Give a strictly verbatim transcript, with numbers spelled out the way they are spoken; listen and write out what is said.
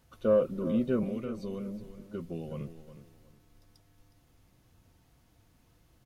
Doktor Luide Modersohn, geboren.